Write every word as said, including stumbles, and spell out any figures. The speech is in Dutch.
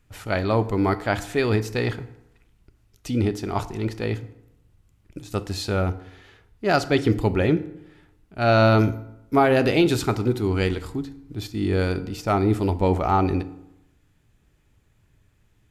vrij lopen, maar krijgt veel hits tegen. tien hits in acht innings tegen. Dus dat is, uh, ja, dat is een beetje een probleem. Uh, maar ja, de Angels gaan tot nu toe redelijk goed. Dus die, uh, die staan in ieder geval nog bovenaan in de